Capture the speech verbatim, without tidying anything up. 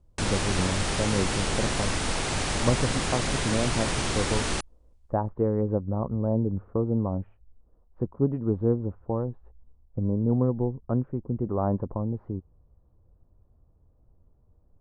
A bunch of fantastic man-type circles, vast areas of mountain land and frozen marsh, secluded reserves of forest, and innumerable unfrequented lines upon the sea.